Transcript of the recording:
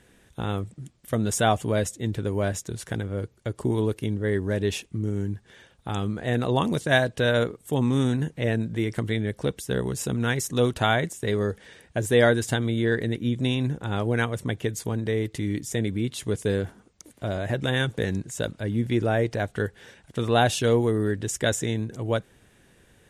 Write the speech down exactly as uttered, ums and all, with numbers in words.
uh, from the southwest into the west. It was kind of a, a cool-looking, very reddish moon. Um, and along with that uh, full moon and the accompanying eclipse, there was some nice low tides. They were, as they are this time of year, in the evening. I uh, went out with my kids one day to Sandy Beach with a, a headlamp and some, a U V light after after the last show where we were discussing what